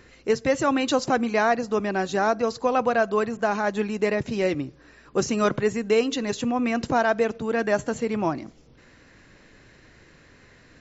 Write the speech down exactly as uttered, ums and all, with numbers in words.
especialmente aos familiares do homenageado e aos colaboradores da Rádio Líder F M. O senhor presidente, neste momento, fará a abertura desta cerimônia.